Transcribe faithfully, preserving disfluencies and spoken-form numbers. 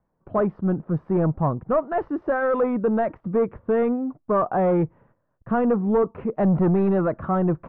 placement for C M Punk. Not necessarily the next big thing, but a kind of look and demeanor that kind of